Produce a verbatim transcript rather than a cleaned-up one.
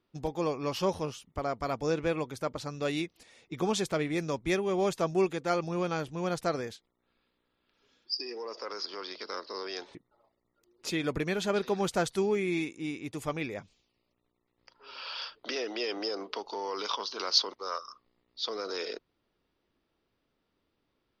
un poco lo, los ojos para, para poder ver lo que está pasando allí y cómo se está viviendo. Pierre Huevo, Estambul, ¿qué tal? Muy buenas, muy buenas tardes. Sí, buenas tardes, Jordi, ¿qué tal? ¿Todo bien? Sí, lo primero es saber cómo estás tú y, y, y tu familia. Bien, bien, bien, un poco lejos de la zona, zona de